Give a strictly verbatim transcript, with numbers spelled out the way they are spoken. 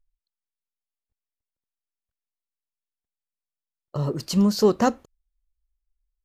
あ、うちもそう、タッ